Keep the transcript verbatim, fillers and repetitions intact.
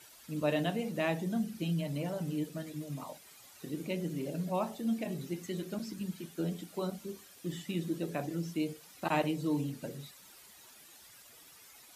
embora na verdade não tenha nela mesma nenhum mal. Isso que quer dizer, a morte não quer dizer que seja tão significante quanto os fios do teu cabelo ser pares ou ímpares.